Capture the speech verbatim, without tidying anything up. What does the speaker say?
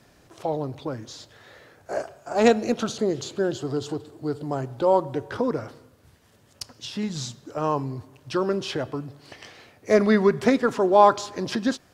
fall in place. I had an interesting experience with this with, with my dog Dakota. She's um, German Shepherd, and we would take her for walks, and she'd just